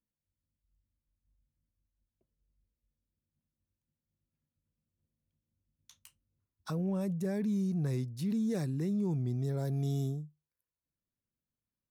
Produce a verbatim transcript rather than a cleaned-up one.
Àwọn adarí Nàìjíríà lẹ́yìn òmìnira ni